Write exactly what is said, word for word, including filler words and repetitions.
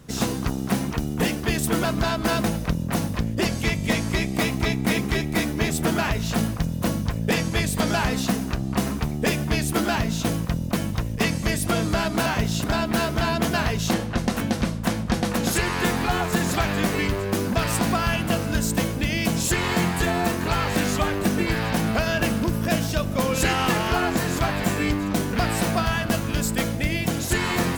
Ik mis me met mijn met. Ik, ik, ik, ik, ik, ik, ik, ik, ik mis mijn meisje. Ik mis mijn meisje. Ik mis mijn meisje. Ik mis mijn mijn meisje, mijn mijn mijn meisje. Sinterklaas is Zwarte Piet, marsepein dat lust ik niet. Sinterklaas is Zwarte Piet en ik hoef geen chocola. Sinterklaas is Zwarte Piet, marsepein dat lust ik niet.